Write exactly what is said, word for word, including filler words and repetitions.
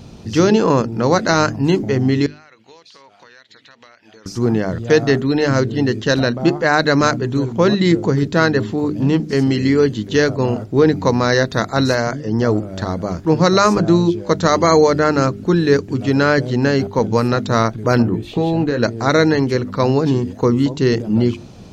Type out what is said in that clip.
joni o no waɗa nimɓe miliyar goto ko yartataba nder duniyar fedde duniya hawtinde cellal ɓiɓɓe adamaɓe du holli ko hitande fuu nimɓe miliyoji jeegon woni ko mayata Allah e nyawu taaba ɗum hollama du ko taaba wodana kulle ujunaji nayyi ko bonnata ɓandu kungel aranel ngel kam woni ko wiite ni